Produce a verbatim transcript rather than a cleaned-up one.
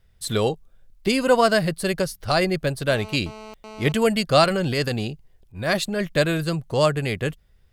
slow, తీవ్రవాద హెచ్చరిక స్థాయిని పెంచడానికి ఎటువంటి కారణం లేదని నేషనల్ టెర్రరిజం కో ఆర్డినేటర్